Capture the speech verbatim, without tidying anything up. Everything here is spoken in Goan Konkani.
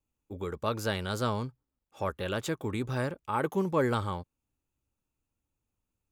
उगडपाक जायना जावन हॉटेलाच्या कुडीभायर आडकून पडलां हांव.